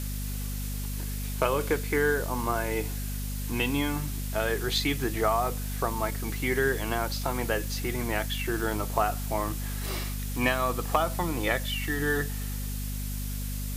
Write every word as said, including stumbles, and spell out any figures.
If I look up here on my menu, uh, it received the job from my computer, and now it's telling me that it's heating the extruder and the platform. Now the platform and the extruder,